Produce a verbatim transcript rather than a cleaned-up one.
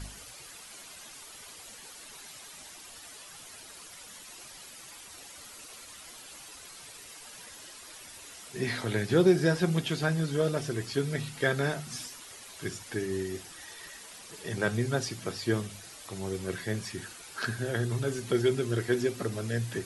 Híjole, yo desde hace muchos años veo a la selección mexicana este, en la misma situación, como de emergencia, en una situación de emergencia permanente.